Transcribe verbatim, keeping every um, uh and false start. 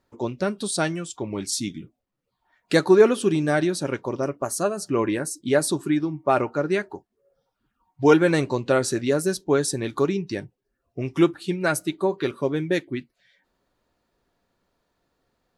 con tantos años como el siglo, que acudió a los urinarios a recordar pasadas glorias y ha sufrido un paro cardíaco. Vuelven a encontrarse días después en el Corinthians, un club gimnástico que el joven Beckwith